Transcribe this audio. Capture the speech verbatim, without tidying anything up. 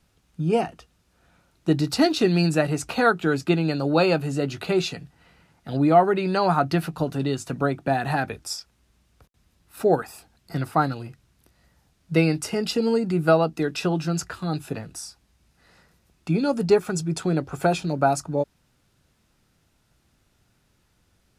Yet, the detention means that his character is getting in the way of his education, and we already know how difficult it is to break bad habits. Fourth, and finally, they intentionally develop their children's confidence. Do you know the difference between a professional basketball